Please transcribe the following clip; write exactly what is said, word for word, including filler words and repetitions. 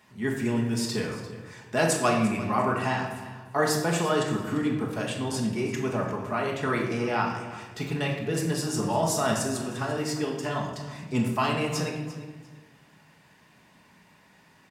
You're feeling this too. That's why you need Robert Half. Our specialized recruiting professionals engage with our proprietary A I to connect businesses of all sizes with highly skilled talent in finance and